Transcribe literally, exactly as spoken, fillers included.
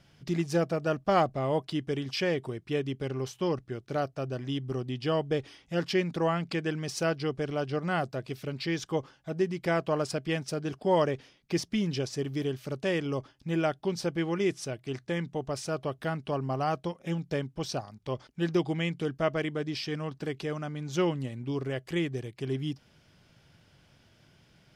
Utilizzata dal Papa, occhi per il cieco e piedi per lo storpio, tratta dal libro di Giobbe, è al centro anche del messaggio per la giornata che Francesco ha dedicato alla sapienza del cuore, che spinge a servire il fratello nella consapevolezza che il tempo passato accanto al malato è un tempo santo. Nel documento il Papa ribadisce inoltre che è una menzogna indurre a credere che le vite